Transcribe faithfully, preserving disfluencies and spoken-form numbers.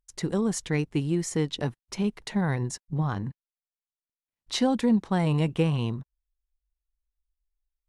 to illustrate the usage of take turns. one. Children playing a game.